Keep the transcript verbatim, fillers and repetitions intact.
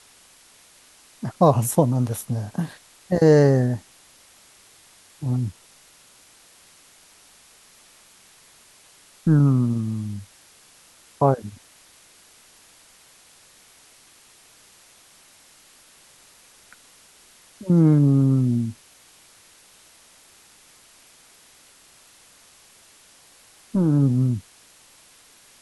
ああ、そうなんですね。ええ、うん、うん、はい、うん、うん、